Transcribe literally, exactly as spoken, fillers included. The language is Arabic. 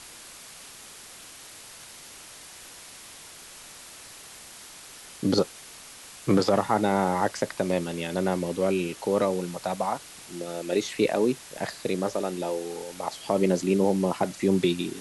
بص- بصراحة أنا عكسك تماما. يعني أنا موضوع الكورة والمتابعة ما- ماليش فيه قوي. آخري مثلا لو مع صحابي نازلين وهم حد فيهم